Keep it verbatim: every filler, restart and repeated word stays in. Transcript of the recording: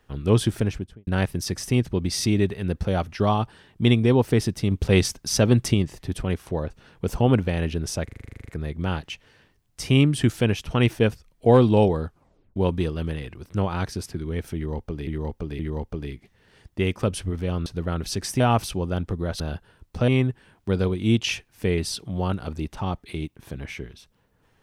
Um, those who finish between ninth and sixteenth will be seeded in the playoff draw, meaning they will face a team placed seventeenth to twenty-fourth with home advantage in the second leg match. Teams who finish twenty-fifth or lower will be eliminated with no access to the UEFA Europa League, Europa League, Europa League. The eight clubs who prevail into the round of sixteen playoffs will then progress to playing, where they will each face one of the top eight finishers.